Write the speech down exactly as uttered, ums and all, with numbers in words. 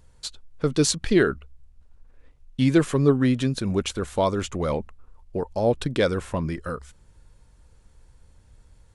have disappeared, either from the regions in which their fathers dwelt or altogether from the earth.